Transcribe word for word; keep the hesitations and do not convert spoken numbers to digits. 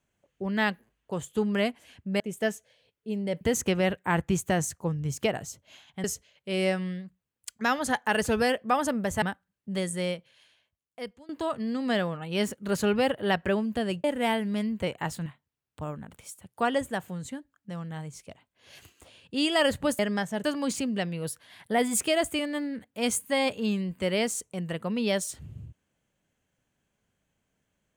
una costumbre ver artistas independientes que ver artistas con disqueras. Entonces, eh, vamos a, a resolver, vamos a empezar desde el punto número uno, y es resolver la pregunta de qué realmente hace una por un artista. ¿Cuál es la función de una disquera? Y la respuesta es muy simple, amigos. Las disqueras tienen este interés, entre comillas,